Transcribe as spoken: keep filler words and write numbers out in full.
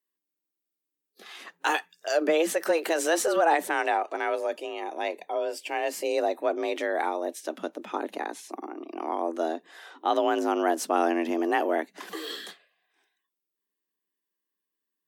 Uh, uh, basically, because this is what I found out when I was looking at, like, I was trying to see, like, what major outlets to put the podcasts on, you know, all the, all the ones on Red Spotlight Entertainment Network.